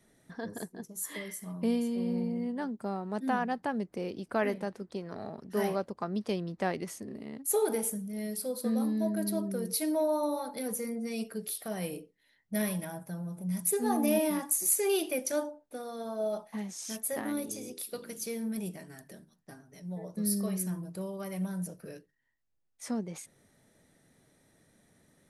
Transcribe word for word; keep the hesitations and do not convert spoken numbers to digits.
です。じゃあ、スカイさえん、そー、なんかまう。うたん。改めて行かれたはい。時の動画はい。とか見てみたいですね。そうですね。そううーそう。バンコクちょっと、うん。ちも、いや、全然行く機会ないなと思って。夏うはね、ん。暑すぎてちょっと、確夏かの一時帰国に。中無理だなって思ったので、もう、うどすこいさんのん。動画で満足そうです